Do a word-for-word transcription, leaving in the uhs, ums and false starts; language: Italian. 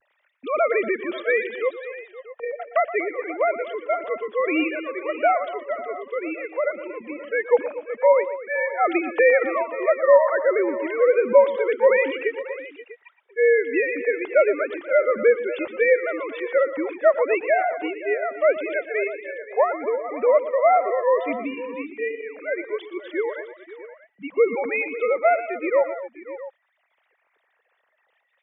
Non avete più senso? A parte che non riguarda soltanto Totorina, non riguardava soltanto Totorina e quarantuno bis e comunque poi all'interno la cronaca, le ultime ore del boss e le polemiche. Eh, viene intervistato il magistrato Alberto Cisterna, non ci sarà più un capo dei capi, e a pagina tre, quando andò a trovarlo Rosy Bindi, una ricostruzione di quel momento da parte di Roma.